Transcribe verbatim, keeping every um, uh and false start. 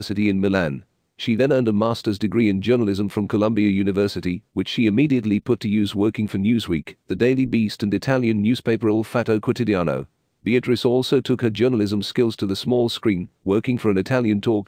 University in Milan. She then earned a master's degree in journalism from Columbia University, which she immediately put to use working for Newsweek, The Daily Beast and Italian newspaper Il Fatto Quotidiano. Beatrice also took her journalism skills to the small screen, working for an Italian talk